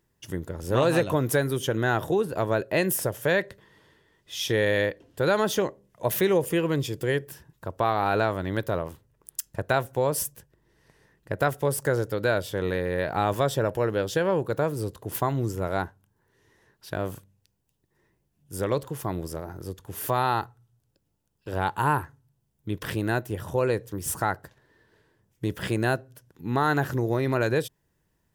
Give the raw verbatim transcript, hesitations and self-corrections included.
חושבים כך. זה לא איזה קונצנזוס של מאה אחוז, אבל אין ספק שאתה יודע משהו, אפילו אופיר בן שטרית, כפרה עליו, אני מת עליו, כתב פוסט, כתב פוסט כזה, אתה יודע, של אהבה של הפועל באר שבע, והוא כתב, זו תקופה מוזרה. עכשיו, זו לא תקופה מוזרה, זו תקופה רעה מבחינת יכולת משחק, מבחינת מה אנחנו רואים על הדשא.